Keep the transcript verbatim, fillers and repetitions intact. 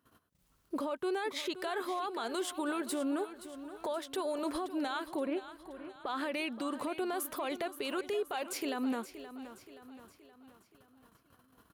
ঘটনার শিকার হওয়া মানুষগুলোর জন্য কষ্ট অনুভব না করে পাহাড়ের দুর্ঘটনা স্থলটা পেরোতেই পারছিলাম না।